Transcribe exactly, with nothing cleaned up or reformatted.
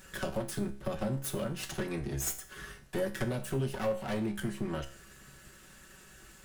Karotten per Hand zu anstrengend ist, der kann natürlich auch eine Küchenmaschine